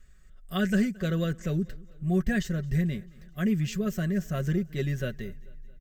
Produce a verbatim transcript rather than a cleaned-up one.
आजही करवा चौथ मोठ्या श्रद्धेने आणि विश्वासाने साजरी केली जाते.